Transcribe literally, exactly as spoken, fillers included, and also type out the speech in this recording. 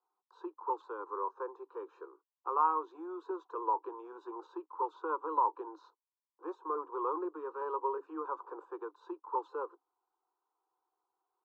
S Q L Server Authentication allows users to log in using S Q L Server logins. This mode will only be available if you have configured S Q L Server.